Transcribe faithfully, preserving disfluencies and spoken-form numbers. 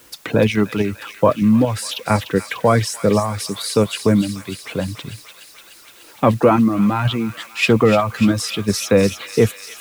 pleasurably what must, after twice the loss of such women, be plenty. Of Grandma Mattie, sugar alchemist, it is said, if